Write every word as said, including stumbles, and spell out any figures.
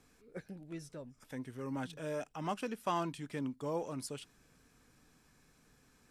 wisdom. Thank you very much. Uh, I'm actually found you can go on social